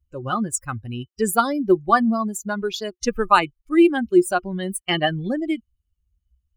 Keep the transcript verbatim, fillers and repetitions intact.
The Wellness Company designed the One Wellness membership to provide free monthly supplements and unlimited